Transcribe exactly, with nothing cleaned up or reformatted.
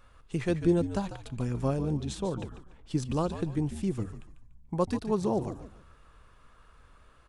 He had been attacked by a violent disorder. His blood had been fevered, but it was over.